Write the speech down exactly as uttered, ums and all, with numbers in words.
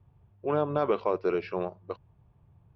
اونم نه به خاطر شما